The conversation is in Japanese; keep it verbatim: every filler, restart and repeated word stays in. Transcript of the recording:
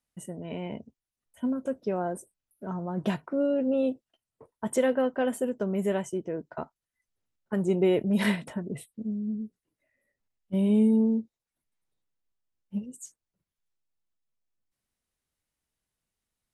ですね。その時は、あまあ、逆にあちら側からすると珍しいというか、感じで見られたんです。うん、えー、え